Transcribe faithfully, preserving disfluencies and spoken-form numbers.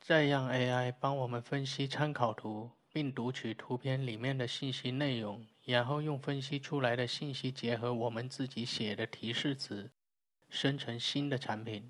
再让 A I 帮我们分析参考图，并读取图片里面的信息内容，然后用分析出来的信息结合我们自己写的提示词，生成新的产品。